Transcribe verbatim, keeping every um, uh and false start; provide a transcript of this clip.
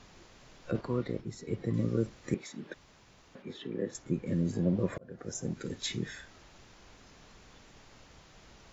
A goal that is attainable takes into account is realistic and reasonable for the person to achieve.